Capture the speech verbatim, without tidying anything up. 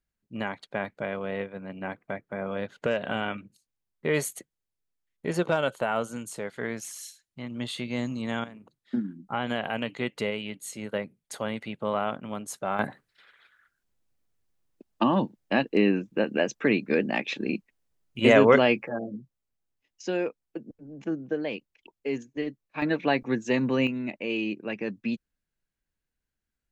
knocked back by a wave and then knocked back by a wave. But um, there's there's about a thousand surfers in Michigan, you know, and Mm. on a on a good day you'd see like twenty people out in one spot. Oh, that is that that's pretty good actually. Is Yeah, it we're like um, so the the lake, is it kind of like resembling a like a beach